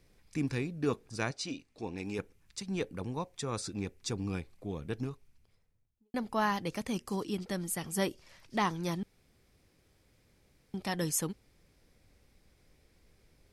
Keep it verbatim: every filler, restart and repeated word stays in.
tìm thấy được giá trị của nghề nghiệp, trách nhiệm đóng góp cho sự nghiệp trồng người của đất nước. Năm qua, để các thầy cô yên tâm giảng dạy, Đảng, Nhà nước nâng cao đời sống